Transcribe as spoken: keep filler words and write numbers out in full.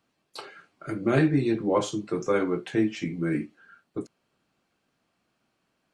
And maybe it wasn't that they were teaching me, but